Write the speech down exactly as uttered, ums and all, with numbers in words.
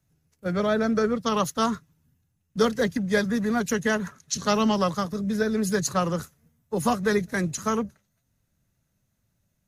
Öbür ailem de öbür tarafta. Dört ekip geldi, bina çöker. Çıkaramadılar, kalktık. Biz elimizle çıkardık. Ufak delikten çıkarıp